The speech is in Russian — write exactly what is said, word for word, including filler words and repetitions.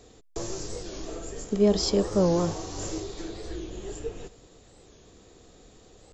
версия по